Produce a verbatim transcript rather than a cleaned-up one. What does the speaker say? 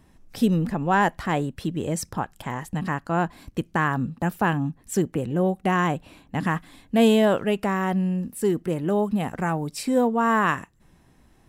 พิมพ์คำว่าไทย พี บี เอส Podcast นะคะก็ติดตามรับฟังสื่อเปลี่ยนโลกได้นะคะในรายการสื่อเปลี่ยนโลกเนี่ยเราเชื่อว่า